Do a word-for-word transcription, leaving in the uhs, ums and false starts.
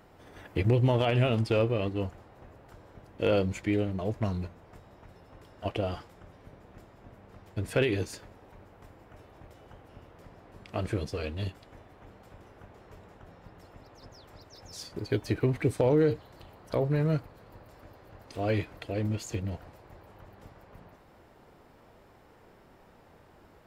Ich muss mal reinhören im Server, also äh, im Spiel, in Aufnahme. Auch da. Wenn es fertig ist. Anführungszeichen, ne? Das ist jetzt die fünfte Folge, die ich aufnehme. Drei, drei müsste ich noch.